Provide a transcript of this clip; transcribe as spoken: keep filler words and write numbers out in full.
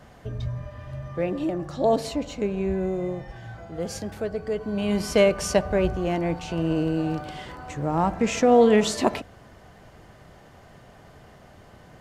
Bring him closer to you. Listen for the good music. Separate the energy. Drop your shoulders. Tuck